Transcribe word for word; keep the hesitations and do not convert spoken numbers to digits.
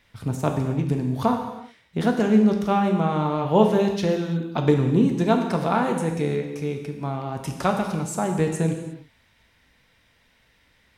הכנסה בינונית ונמוכה, עיריית תל אביב נותרה עם הרובד של הבינונית, וגם קבעה את זה כתקרת ההכנסה היא בעצם